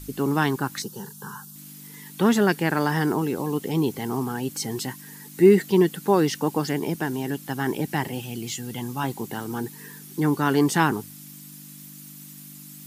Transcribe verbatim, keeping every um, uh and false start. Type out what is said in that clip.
Vitun vain kaksi kertaa. Toisella kerralla hän oli ollut eniten oma itsensä, pyyhkinyt pois koko sen epämiellyttävän epärehellisyyden vaikutelman, jonka olin saanut